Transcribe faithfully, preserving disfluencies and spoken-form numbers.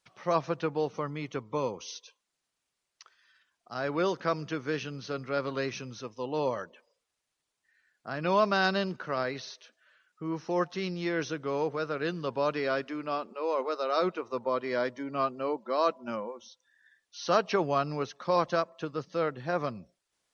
profitable for me to boast. I will come to visions and revelations of the Lord. I know a man in Christ who fourteen years ago, whether in the body I do not know, or whether out of the body I do not know, God knows, such a one was caught up to the third heaven.